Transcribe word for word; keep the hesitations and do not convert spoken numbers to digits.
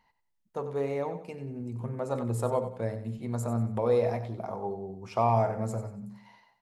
طب ممكن يكون مثلا بسبب ان في مثلا بواقي اكل او شعر مثلا،